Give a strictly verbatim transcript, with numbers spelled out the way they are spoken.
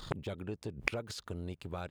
جھگڑٕ تہٕ ڈرگس کٕننٕکۍ واریاہ